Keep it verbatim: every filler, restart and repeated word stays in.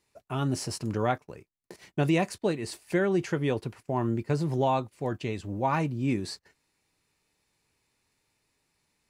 on the system directly. Now, the exploit is fairly trivial to perform because of log four j's wide use.